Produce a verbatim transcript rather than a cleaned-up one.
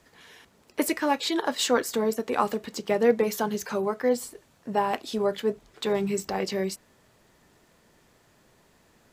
It's a collection of short stories that the author put together based on his co-workers that he worked with during his dietary